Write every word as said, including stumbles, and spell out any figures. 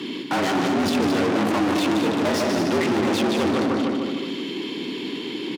À la nationale d'information de presse des deux générations sur le